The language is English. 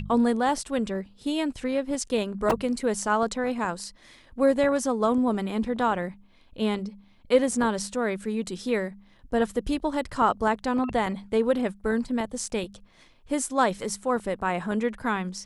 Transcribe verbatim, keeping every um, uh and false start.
Only last winter, he and three of his gang broke into a solitary house, where there was a lone woman and her daughter, and, it is not a story for you to hear, but if the people had caught Black Donald then, they would have burned him at the stake. His life is forfeit by a hundred crimes.